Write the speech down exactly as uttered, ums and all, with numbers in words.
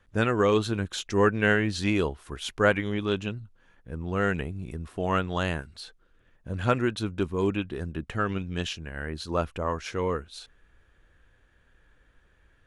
Then arose an extraordinary zeal for spreading religion and learning in foreign lands, and hundreds of devoted and determined missionaries left our shores.